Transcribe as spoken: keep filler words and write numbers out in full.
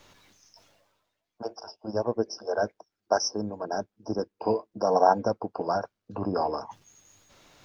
Mentre estudiava batxillerat va ser nomenat director de la Banda Popular d'Oriola.